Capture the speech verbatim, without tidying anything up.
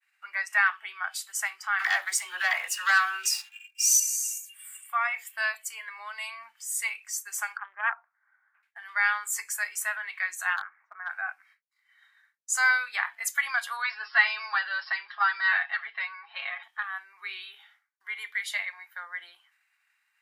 and goes down pretty much the same time every single day. It's around five thirty in the morning, six the sun comes up, and around six thirty-seven it goes down, something like that. So yeah, it's pretty much always the same weather, same climate, everything here, and we really appreciate it and we feel really